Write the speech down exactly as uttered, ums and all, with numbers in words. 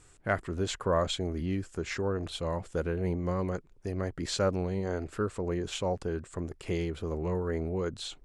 After this crossing, the youth assured himself that at any moment they might be suddenly and fearfully assaulted from the caves of the lowering woods.